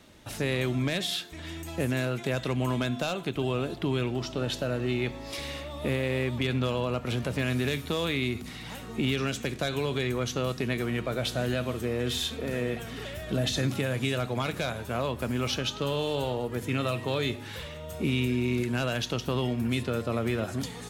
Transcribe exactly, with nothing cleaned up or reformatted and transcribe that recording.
Hace un mes en el Teatro Monumental, que tuve, tuve el gusto de estar allí eh, viendo la presentación en directo y, y es un espectáculo que digo, esto tiene que venir para Castalla porque es eh, la esencia de aquí de la comarca. Claro, Camilo sexto, vecino de Alcoy, y nada, esto es todo un mito de toda la vida, ¿eh?